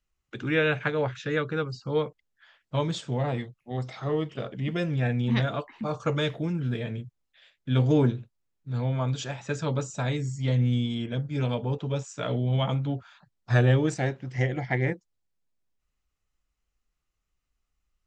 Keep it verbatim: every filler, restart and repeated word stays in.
بتقولي على حاجة وحشية وكده، بس هو هو مش في وعيه، هو تحول تقريبا يعني ما أق- أقرب ما يكون ل- يعني لغول. إن هو ما عندوش إحساس، هو بس عايز يعني يلبي رغباته بس، أو هو عنده هلاوس ساعات بتهيأ له حاجات.